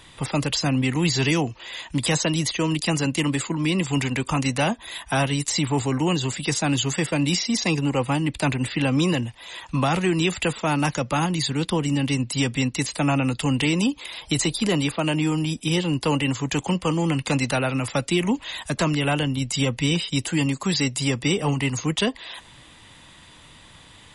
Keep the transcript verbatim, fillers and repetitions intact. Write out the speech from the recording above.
Mpafantatra sany meloa izy ireo. Mikasa niditra eo amin'ny kianjan'ny telo ambin'ny folo meny vondron'ireo kandida ary tsy voavoalohany izao fikasana izao fa efa nisy saingy noravan'ny mpitandro ny filaminana. Maro ireo ny hevitra fa nakabahana izy ireo tao aorianan'ireny diabe ny tetsy tanàna nataon'ireny etsy ankilany efa naneho ny heriny tao an'ireny vohitra koa ny mpanona ny kandida larana fahatelo tamin'ny alalan'ny diabe ito ihany koa izay diabe ao an'ireny vohitra